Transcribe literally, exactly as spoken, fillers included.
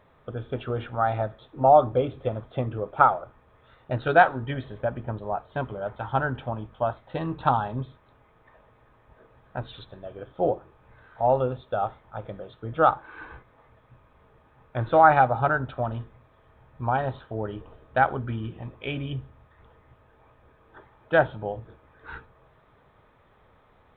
with a situation where I have log base ten of ten to a power. And so that reduces, that becomes a lot simpler. That's one hundred twenty plus ten times, that's just a negative four. All of this stuff I can basically drop. And so I have one hundred twenty minus forty, that would be an eighty decibel